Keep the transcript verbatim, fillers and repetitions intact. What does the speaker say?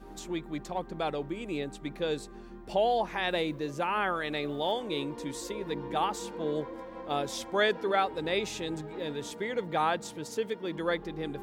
This week we talked about obedience because Paul had a desire and a longing to see the gospel uh, spread throughout the nations, and the Spirit of God specifically directed him to